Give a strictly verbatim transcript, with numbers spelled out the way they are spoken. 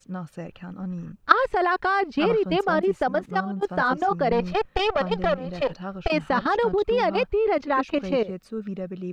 આ સલાહકાર જે રીતે મારી સમસ્યાઓનો સામનો કરે છે તે મને ગમે છે. તે સહાનુભૂતિ અને ધીરજ રાખે છે.